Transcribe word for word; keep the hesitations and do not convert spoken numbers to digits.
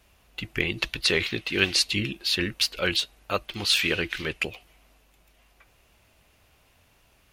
Die Band bezeichnet ihren Stil selbst als Atmospheric Metal.